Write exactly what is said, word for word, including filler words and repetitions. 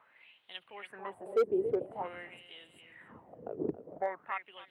And of course, in Mississippi, Swift Taxi is a very popular